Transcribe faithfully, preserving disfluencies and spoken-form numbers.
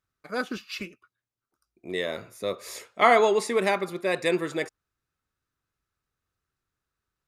That's just cheap. Yeah. So, all right. Well, we'll see what happens with that. Denver's next.